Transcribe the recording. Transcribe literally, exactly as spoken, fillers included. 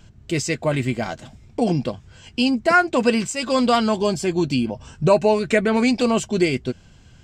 che si è qualificata. Punto. Intanto per il secondo anno consecutivo, dopo che abbiamo vinto uno scudetto.